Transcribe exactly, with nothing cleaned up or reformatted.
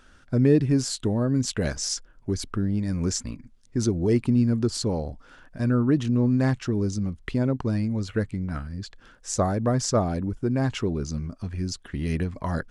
Amid his storm and stress, whispering and listening, his awakening of the soul, an original naturalism of piano playing was recognized, side by side with the naturalism of his creative art.